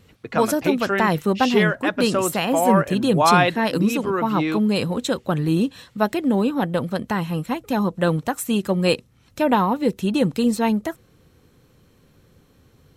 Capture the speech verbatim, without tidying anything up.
Bộ Giao thông Vận tải vừa ban hành quyết định sẽ dừng thí điểm triển khai ứng dụng khoa học công nghệ hỗ trợ quản lý và kết nối hoạt động vận tải hành khách theo hợp đồng taxi công nghệ. Theo đó, việc thí điểm kinh doanh taxi